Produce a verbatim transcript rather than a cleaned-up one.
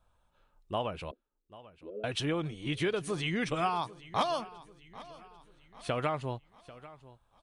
老板说：“老板说，哎，只有你觉得自己愚蠢啊啊！”小张说：“小张说，